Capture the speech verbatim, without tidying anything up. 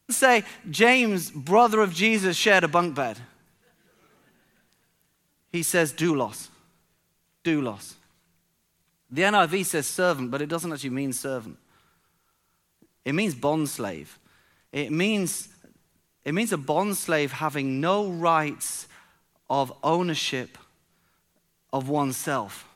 say James, brother of Jesus, shared a bunk bed. He says doulos. Doulos. The N I V says servant, but it doesn't actually mean servant. It means bondslave. It means, it means a bondslave having no rights of ownership of oneself.